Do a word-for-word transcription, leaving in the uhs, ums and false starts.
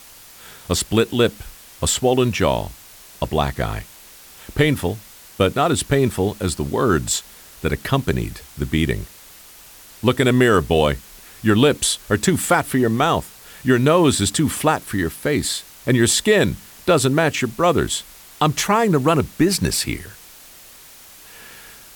A split lip, a swollen jaw, a black eye. Painful, but not as painful as the words that accompanied the beating. Look in a mirror, boy. Your lips are too fat for your mouth. Your nose is too flat for your face. And your skin doesn't match your brother's. I'm trying to run a business here.